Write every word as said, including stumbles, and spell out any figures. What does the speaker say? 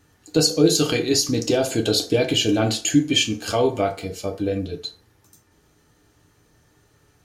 Das Äußere ist mit der für das Bergische Land typischen Grauwacke verblendet.